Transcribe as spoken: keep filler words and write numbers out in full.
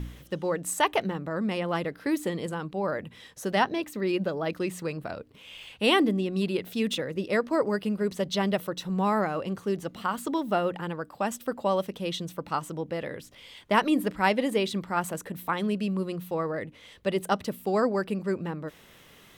The board's second member, Mayalida Crewson, is on board, so that makes Reed the likely swing vote. And in the immediate future, the Airport Working Group's agenda for tomorrow includes a possible vote on a request for qualifications for possible bidders. That means the privatization process could finally be moving forward, but it's up to four working group members